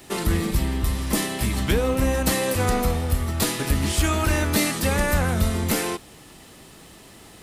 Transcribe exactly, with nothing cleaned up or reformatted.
He's building it up, but then you're shooting me down.